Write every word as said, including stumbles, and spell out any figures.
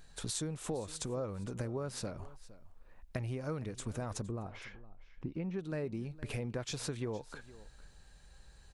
was soon forced to own that they were so, and he owned it without a blush. The injured lady became Duchess of York,